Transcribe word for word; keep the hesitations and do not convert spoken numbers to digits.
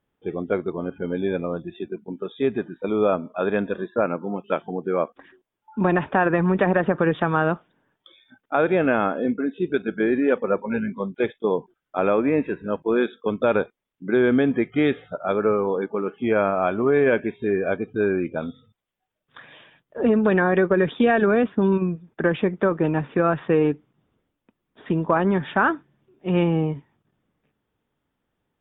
Te contacto con F M Líder noventa y siete punto siete. Te saluda Adrián Terrizano. ¿Cómo estás? ¿Cómo te va? Buenas tardes. Muchas gracias por el llamado. Adriana, en principio te pediría, para poner en contexto a la audiencia, si nos podés contar brevemente qué es Agroecología Alué, a qué se, a qué se dedican. Eh, bueno, Agroecología Alué es un proyecto que nació hace cinco años ya. Eh,